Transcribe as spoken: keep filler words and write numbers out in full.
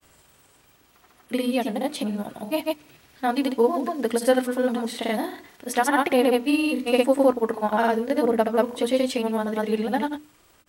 clear and checking okay நான் வந்து இது போகும் இந்த கிளஸ்டர் ஃபுல் வந்து முடிச்சிட்டேன் ஸ்டார்ட் எப்படி கே ஃபோர் போட்டுருக்கோம் அது வந்து ஒரு டபுள் செக் செயின் மாதிரி இல்லைனா